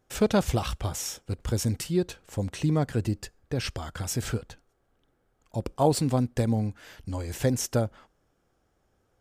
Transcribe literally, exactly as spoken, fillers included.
Fürther Flachpass wird präsentiert vom Klimakredit der Sparkasse Fürth. Ob Außenwanddämmung, neue Fenster